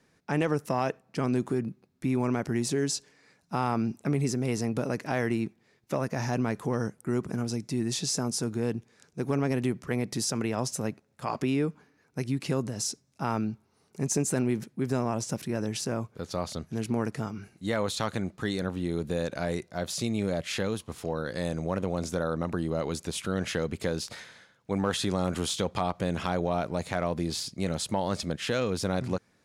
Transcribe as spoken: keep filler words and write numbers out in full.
I never thought Jean-Luc would be one of my producers. Um, I mean, he's amazing, but like I already felt like I had my core group, and I was like, dude, this just sounds so good. Like, what am I going to do? Bring it to somebody else to like copy you? Like, you killed this. Um, and since then we've, we've done a lot of stuff together. So that's awesome. And there's more to come. Yeah. I was talking pre-interview that I, I've seen you at shows before. And one of the ones that I remember you at was the Struan show, because when Mercy Lounge was still popping, High Watt, like had all these, you know, small intimate shows. And I'd look